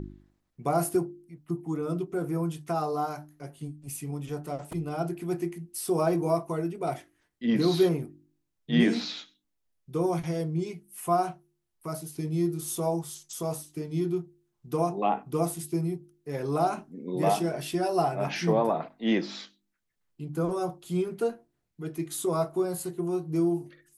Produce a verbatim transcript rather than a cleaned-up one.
Basta eu ir procurando para ver onde está lá, aqui em cima, onde já está afinado, que vai ter que soar igual a corda de baixo. Eu Isso, venho. Mi, isso, dó, ré, mi, fá, fá sustenido, sol, sol sustenido, dó, lá, dó sustenido, é lá, e achei, lá, achei a lá, na achou a quinta. lá, isso. Então a quinta vai ter que soar com essa que eu vou, deu